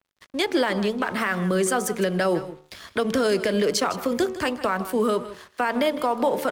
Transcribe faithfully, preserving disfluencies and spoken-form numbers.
nhất là những bạn hàng mới giao dịch lần đầu. Đồng thời cần lựa chọn phương thức thanh toán phù hợp và nên có bộ phận